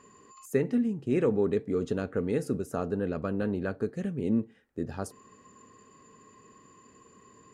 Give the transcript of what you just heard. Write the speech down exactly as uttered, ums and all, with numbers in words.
සෙන්ටලින්කේ රොබෝඩෙප් යෝජනා ක්‍රමය සුබ සාධන ලබන්නන් ඉලක්ක කරමින් දෙදහස්